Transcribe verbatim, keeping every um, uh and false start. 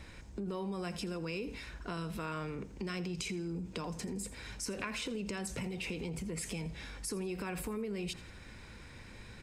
low molecular weight of um, ninety-two daltons. So it actually does penetrate into the skin. So when you got a formulation